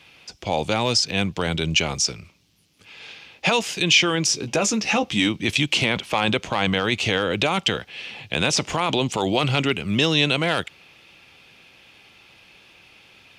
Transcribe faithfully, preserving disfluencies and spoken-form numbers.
Paul Vallis and Brandon Johnson. Health insurance doesn't help you if you can't find a primary care doctor, and that's a problem for one hundred million Americans.